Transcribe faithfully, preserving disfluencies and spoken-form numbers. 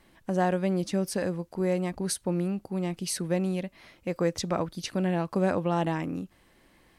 a zároveň něčeho, co evokuje nějakou vzpomínku, nějaký suvenýr, jako je třeba autíčko na dálkové ovládání.